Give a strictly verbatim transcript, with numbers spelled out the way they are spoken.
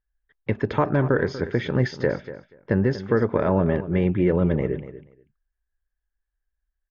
If the top member is sufficiently stiff, then this vertical element may be eliminated.